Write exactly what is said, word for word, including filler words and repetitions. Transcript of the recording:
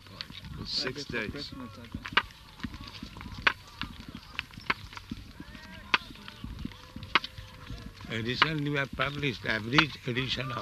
Six days. Edition we have published, average edition of